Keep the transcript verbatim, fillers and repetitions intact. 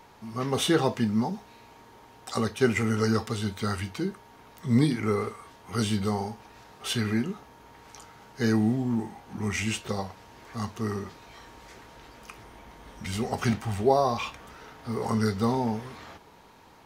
Même assez rapidement, à laquelle je n'ai d'ailleurs pas été invité, ni le résident civil, et où le logiste a un peu, disons, a pris le pouvoir euh, en aidant